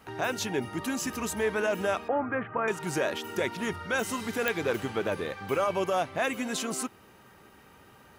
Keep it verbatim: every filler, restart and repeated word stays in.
Həmçinin bütün sitrus meyvələrinə on beş faiz güzəşt. Təklif məhsul bitənə qədər qüvvədədir. Bravo'da hər gün üçün